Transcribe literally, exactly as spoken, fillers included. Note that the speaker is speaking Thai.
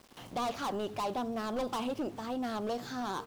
ได้ค่ะมีไกด์ดำน้ำลงไปให้ถึงใต้น้ำเลยค่ะ